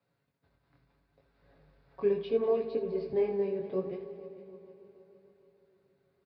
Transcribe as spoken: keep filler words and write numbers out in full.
включи мультик дисней на ютубе